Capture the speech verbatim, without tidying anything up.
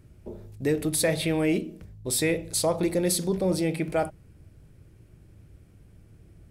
Deu tudo certinho aí. Você só clica nesse botãozinho aqui para